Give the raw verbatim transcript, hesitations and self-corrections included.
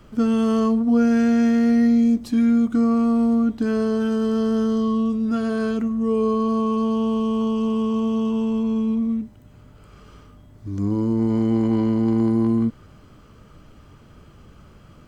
the way to go down that road. Lord,